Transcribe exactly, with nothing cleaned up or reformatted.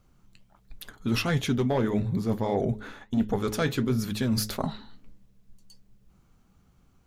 Ruszajcie do boju, zawołał, i nie powracajcie bez zwycięstwa.